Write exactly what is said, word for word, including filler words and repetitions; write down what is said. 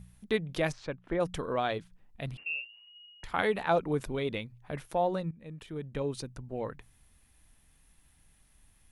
Guests had failed to arrive, and he, tired out with waiting, had fallen into a doze at the board.